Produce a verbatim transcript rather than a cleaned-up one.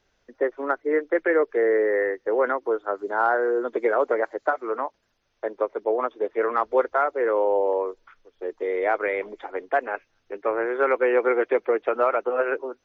es un accidente, pero que, que bueno, pues al final no te queda otra que aceptarlo, ¿no? Entonces, pues bueno, se te cierra una puerta, pero pues, se te abre muchas ventanas. Entonces eso es lo que yo creo que estoy aprovechando ahora, todas